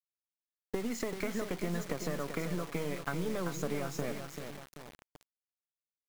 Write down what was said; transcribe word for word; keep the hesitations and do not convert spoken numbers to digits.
te dice qué es lo que tienes que hacer o qué es lo que a mí me gustaría hacer.